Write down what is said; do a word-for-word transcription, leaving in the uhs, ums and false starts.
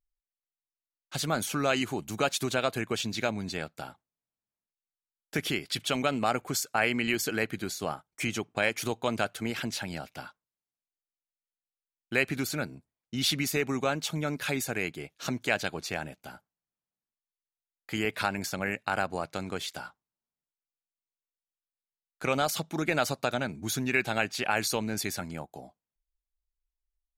하지만 술라 이후 누가 지도자가 될 것인지가 문제였다. 특히 집정관 마르쿠스 아에밀리우스 레피두스와 귀족파의 주도권 다툼이 한창이었다. 레피두스는 이십이 세에 불과한 청년 카이사르에게 함께하자고 제안했다. 그의 가능성을 알아보았던 것이다. 그러나 섣부르게 나섰다가는 무슨 일을 당할지 알 수 없는 세상이었고